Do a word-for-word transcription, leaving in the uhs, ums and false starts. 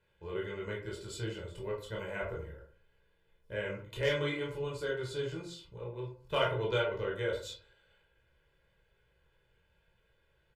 that are going to make this decision as to what's going to happen here. And can we influence their decisions? Well, we'll talk about that with our guests.